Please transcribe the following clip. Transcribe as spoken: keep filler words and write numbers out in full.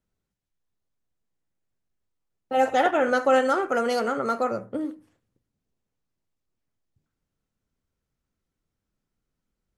Pero claro, pero no me acuerdo el nombre, pero me digo, no, no me acuerdo.